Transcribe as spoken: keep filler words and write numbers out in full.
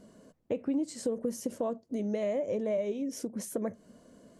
E quindi ci sono queste foto di me e lei su questa macchina